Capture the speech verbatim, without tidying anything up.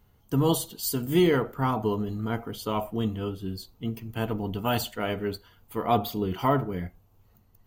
The most severe problem in Microsoft Windows is incompatible device drivers for obsolete hardware.